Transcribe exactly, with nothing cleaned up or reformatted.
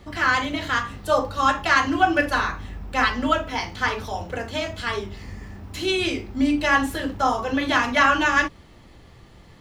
ลูกค้านี่นะคะจบคอร์สการนวดมาจากการนวดแผนไทยของประเทศไทยที่มีการสืบต่อกันมาอย่างยาวนาน